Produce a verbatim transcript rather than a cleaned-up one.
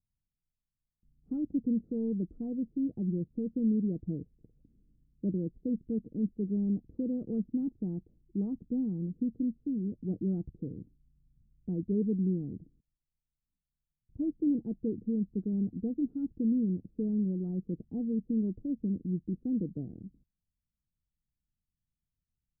How to control the privacy of your social media posts. Whether it's Facebook, Instagram, Twitter, or Snapchat, lock down who can see what you're up to. By David Neild. Posting an update to Instagram doesn't have to mean sharing your life with every single person you've befriended there.